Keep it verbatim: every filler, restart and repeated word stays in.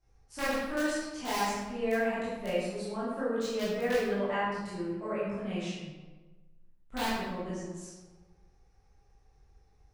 So the first task Pierre had to face was one for which he had very little aptitude or inclination: practical visits.